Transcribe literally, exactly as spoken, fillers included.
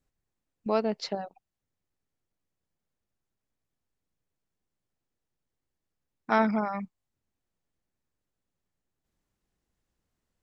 बहुत अच्छा है। हाँ हाँ।